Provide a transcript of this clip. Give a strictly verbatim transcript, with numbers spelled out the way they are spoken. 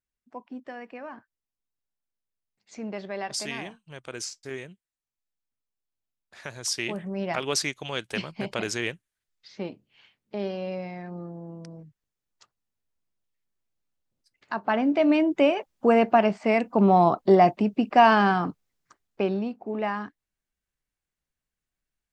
un poquito de qué va, sin desvelarte Sí, nada. me parece bien. Sí, Pues mira, algo así como el tema, me parece bien. sí. Em, Aparentemente puede parecer como la típica película